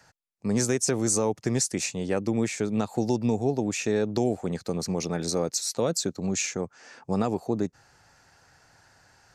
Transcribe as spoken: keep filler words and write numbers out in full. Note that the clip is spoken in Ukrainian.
Мені здається, ви заоптимістичні. Я думаю, що на холодну голову ще довго ніхто не зможе аналізувати цю ситуацію, тому що вона виходить